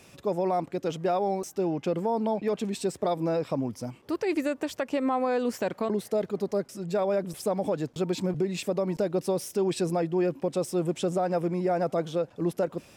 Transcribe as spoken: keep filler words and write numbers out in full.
Dodatkowo lampkę też białą, z tyłu czerwoną i oczywiście sprawne hamulce. Tutaj widzę też takie małe lusterko. Lusterko to tak działa jak w samochodzie, żebyśmy byli świadomi tego, co z tyłu się znajduje podczas wyprzedzania, wymijania, także lusterko